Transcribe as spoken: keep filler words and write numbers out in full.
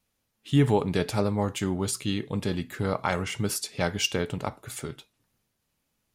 Hier wurden der Tullamore Dew Whisky und der Likör Irish Mist hergestellt und abgefüllt.